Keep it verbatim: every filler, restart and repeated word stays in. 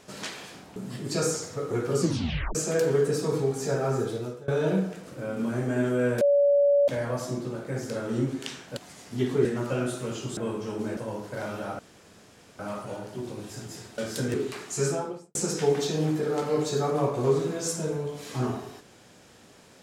Účast, prosím, se, uveďte svou funkci a název žadatele. Moje jméno je, já vás to také zdravím. Děkuji jednatelem společnosti Joe toho, která žádá o tuto licenci. Seznámil jste se s poučením, které nám bylo předáno, a porozuměli jste mu? Ano.